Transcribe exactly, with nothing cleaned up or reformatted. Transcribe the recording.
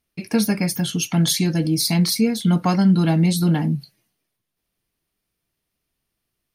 Els efectes d'aquesta suspensió de llicències no poden durar més d'un any.